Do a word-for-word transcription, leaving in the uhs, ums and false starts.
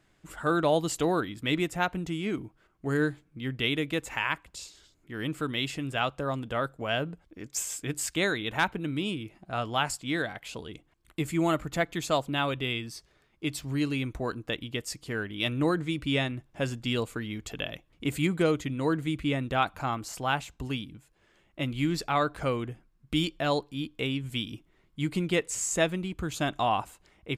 heard all the stories. Maybe it's happened to you where your data gets hacked, your information's out there on the dark web. It's it's scary. It happened to me uh, last year, actually. If you want to protect yourself nowadays, it's really important that you get security, and NordVPN has a deal for you today. If you go to nordvpn.com slash Bleav and use our code B L E A V, you can get seventy percent off a